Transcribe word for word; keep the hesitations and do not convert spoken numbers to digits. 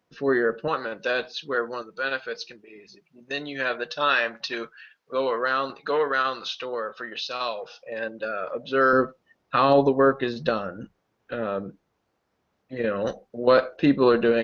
for your appointment, that's where one of the benefits can be, is if you, then you have the time to go around go around the store for yourself and uh, observe how the work is done, um, you know, what people are doing